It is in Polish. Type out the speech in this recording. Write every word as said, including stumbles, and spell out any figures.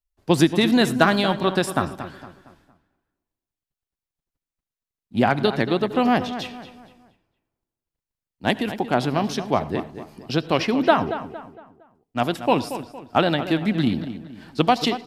Pozytywne zdanie o protestantach. Jak do tego doprowadzić? Najpierw pokażę wam przykłady, że to się udało. Nawet w Polsce, ale najpierw biblijne. Zobaczcie,